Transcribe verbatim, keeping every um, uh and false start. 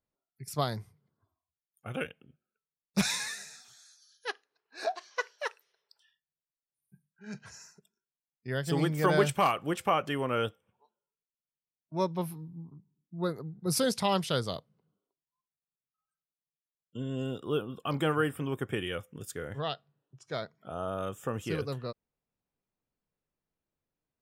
Explain. I don't. You reckon? So which, from a... which part? Which part do you want to? Well, bef- when, as soon as time shows up. Uh, I'm going to read from the Wikipedia. Let's go. Right, let's go. Uh, from here. See what they've got.